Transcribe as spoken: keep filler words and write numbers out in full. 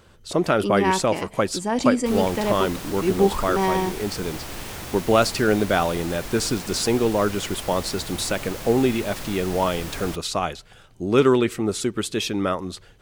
sometimes by yourself for quite, quite a long time working those firefighting incidents. We're blessed here in the Valley in that this is the single largest response system, second only to F D N Y in terms of size. Literally from the Superstition Mountains